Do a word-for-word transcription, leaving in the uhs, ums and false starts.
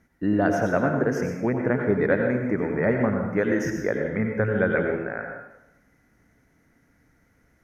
Las salamandras se encuentran generalmente donde hay manantiales que alimentan la laguna.